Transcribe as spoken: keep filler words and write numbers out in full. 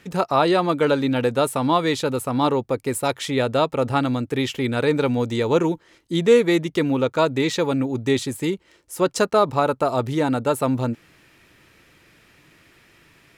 ವಿವಿಧ ಆಯಾಮಗಳಲ್ಲಿ ನಡೆದ ಸಮಾವೇಶದ ಸಮಾರೋಪಕ್ಕೆ ಸಾಕ್ಷಿಯಾದ ಪ್ರಧಾನಮಂತ್ರಿ ಶ್ರೀ ನರೇಂದ್ರ ಮೋದಿ ಅವರು ಇದೇ ವೇದಿಕೆ ಮೂಲಕ ದೇಶವನ್ನು ಉದ್ದೇಶಿಸಿ ಸ್ವಚ್ಛತಾ ಭಾರತ ಅಭಿಯಾನದ ಸಂಬಂಧ